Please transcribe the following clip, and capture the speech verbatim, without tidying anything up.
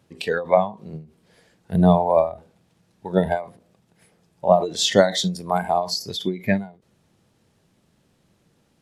care about. And I know uh, we're going to have a lot of distractions in my house this weekend. I'm